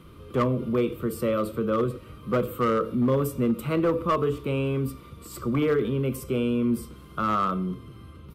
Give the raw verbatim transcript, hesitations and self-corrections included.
don't wait for sales for those. But for most Nintendo published games, Square Enix games, um,